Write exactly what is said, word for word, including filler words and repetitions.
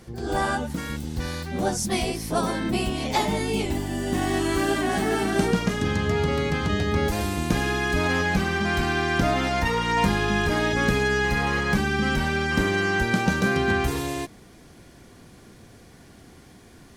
Love was made for me and you.